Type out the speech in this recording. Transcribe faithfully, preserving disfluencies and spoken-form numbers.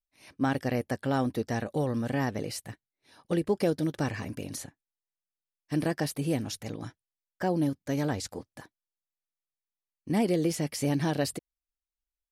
Margareta Clown-tytär Olm Räävelistä, oli pukeutunut parhaimpiinsa. Hän rakasti hienostelua, kauneutta ja laiskuutta. Näiden lisäksi hän harrasti